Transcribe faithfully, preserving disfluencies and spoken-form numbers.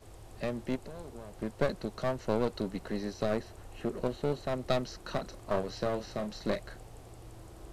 And people who are prepared to come forward to be criticized should also sometimes cut ourselves some slack.